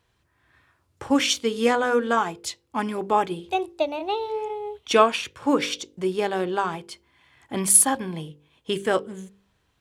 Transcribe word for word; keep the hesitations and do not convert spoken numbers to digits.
Push the yellow light on your body. Dun, dun, dun, dun. Josh pushed the yellow light, and suddenly he felt